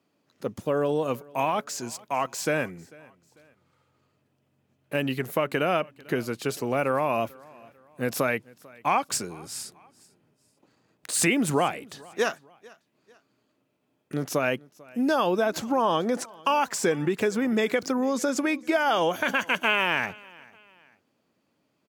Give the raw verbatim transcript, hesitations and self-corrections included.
The plural of ox is oxen. And you can fuck it up because it's just a letter off. And it's like, oxes. Seems right. Yeah. And it's like, no, that's wrong. It's oxen because we make up the rules as we go. Ha ha ha.